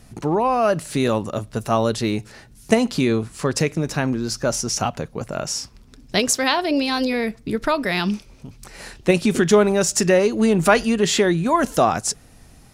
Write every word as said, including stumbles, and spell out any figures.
broad field of pathology. Thank you for taking the time to discuss this topic with us. Thanks for having me on your, your program. Thank you for joining us today. We invite you to share your thoughts